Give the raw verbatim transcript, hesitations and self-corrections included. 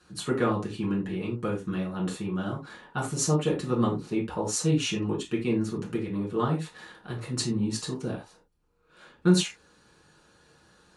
Let's regard the human being, both male and female, as the subject of a monthly pulsation which begins with the beginning of life and continues till death. Menstru-